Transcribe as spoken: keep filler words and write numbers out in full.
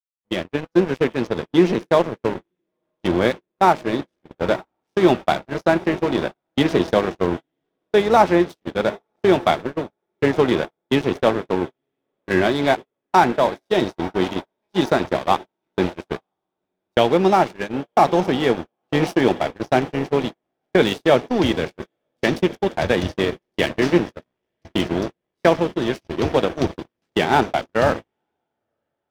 免征增值税政策的应税销售收入，仅为纳税人取得的适用百分之三征收率的应税销售收入。对于纳税人取得的适用百分之五征收率的应税销售收入，仍然应该按照现行规定计算缴纳增值税。小规模纳税人大多数业务均适用百分之三征收率，这里需要注意的是，前期出台的一些减征政策，比如销售自己使用过的物品减按百分之二，